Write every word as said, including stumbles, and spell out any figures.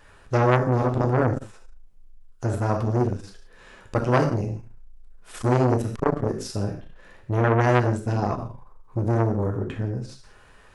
Thou art not upon earth, as thou believest, but lightning, fleeing its appropriate sight, ne'er ran as thou, who thitherward returnest.